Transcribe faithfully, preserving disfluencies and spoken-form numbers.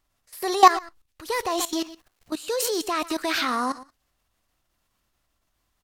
司令，不要担心，我休息一下就会好。